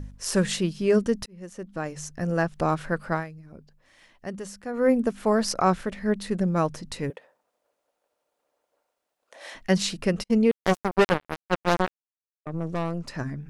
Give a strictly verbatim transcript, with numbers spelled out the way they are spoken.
So she yielded to his advice and left off her crying out, and discovering the force offered her to the multitude. And she continued as a widow for a long time.